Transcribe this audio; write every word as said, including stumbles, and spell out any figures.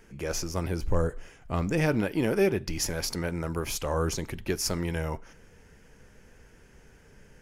guesses on his part. Um, they had, an, you know, they had a decent estimate in number of stars and could get some, you know,